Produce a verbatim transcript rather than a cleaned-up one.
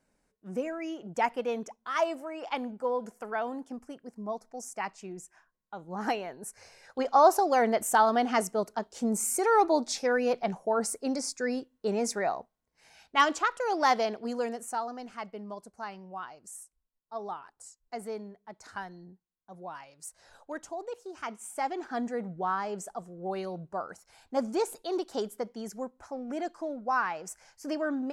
Very decadent ivory and gold throne, complete with multiple statues of lions. We also learned that Solomon has built a considerable chariot and horse industry in Israel. Now in chapter eleven, we learn that Solomon had been multiplying wives, a lot, as in a ton of wives. We're told that he had seven hundred wives of royal birth. Now this indicates that these were political wives, so they were